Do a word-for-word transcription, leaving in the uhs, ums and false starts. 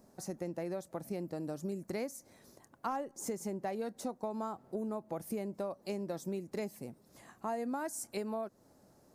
setenta y dos por ciento en dos mil tres al sesenta y ocho coma uno por ciento en dos mil trece. Además, hemos